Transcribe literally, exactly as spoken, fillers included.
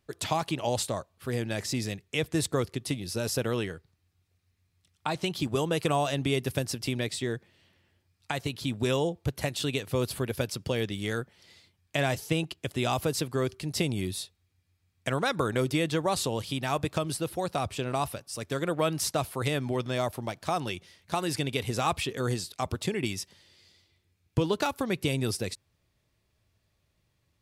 talking all-star for him next season if this growth continues. As I said earlier, I think he will make an all-N B A defensive team next year. I think he will potentially get votes for Defensive Player of the Year. And I think if the offensive growth continues, and remember, no D'Angelo Russell, he now becomes the fourth option in offense. Like, they're going to run stuff for him more than they are for Mike Conley. Conley's going to get his option or his opportunities. But look out for McDaniels next.